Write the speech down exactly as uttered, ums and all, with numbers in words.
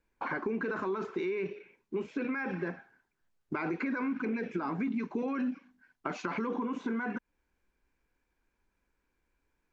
هكون كده خلصت ايه؟ نص الماده. بعد كده ممكن نطلع فيديو كول اشرح لكم نص الماده